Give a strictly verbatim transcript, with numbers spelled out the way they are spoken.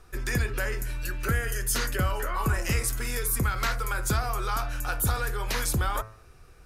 At the end of the day, you play and you took out. On the X P, you see my mouth and my jaw lock. I talk like a mush mouth.